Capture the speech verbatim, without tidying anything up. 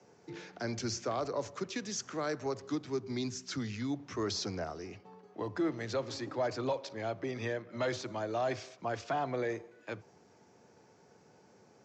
And to start off, could you describe what Goodwood means to you personally? Well, Goodwood means obviously quite a lot to me. I've been here most of my life. My family have